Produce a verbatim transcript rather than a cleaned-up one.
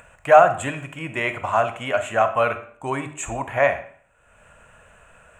کیا جلد کی دیکھ بھال کی اشیاء پر کوئی چھوٹ ہے؟